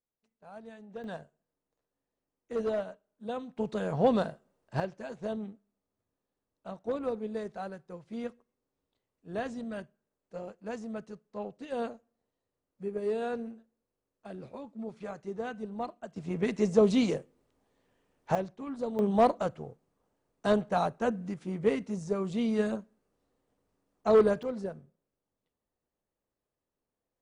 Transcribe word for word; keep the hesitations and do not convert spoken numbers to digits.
تعالي عندنا إذا لم تطعهما هل تأثم؟ أقول وبالله تعالى التوفيق. لازمت لازمت التوطئة ببيان الحكم في اعتداد المرأة في بيت الزوجية. هل تلزم المرأة أن تعتد في بيت الزوجية أو لا تلزم؟